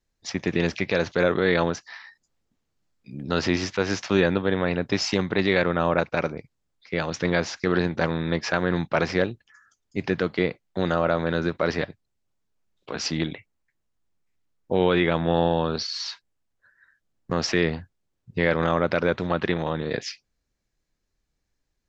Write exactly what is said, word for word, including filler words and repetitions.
Si te tienes que quedar a esperar, pero digamos, no sé si estás estudiando, pero imagínate siempre llegar una hora tarde. Que digamos tengas que presentar un examen, un parcial, y te toque una hora menos de parcial. Posible. O digamos, no sé, llegar una hora tarde a tu matrimonio y así.